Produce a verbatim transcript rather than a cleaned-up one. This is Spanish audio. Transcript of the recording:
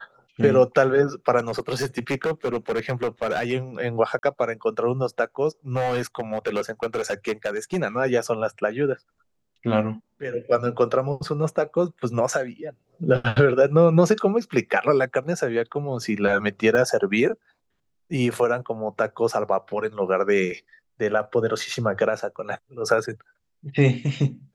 pero sí. Tal vez para nosotros es típico, pero por ejemplo, para ahí en, en Oaxaca para encontrar unos tacos no es como te los encuentras aquí en cada esquina, ¿no? Allá son las tlayudas. Claro. Pero cuando encontramos unos tacos, pues no sabían. La verdad, no, no sé cómo explicarlo. La carne sabía como si la metiera a servir y fueran como tacos al vapor en lugar de, de la poderosísima grasa con la que los hacen. Sí.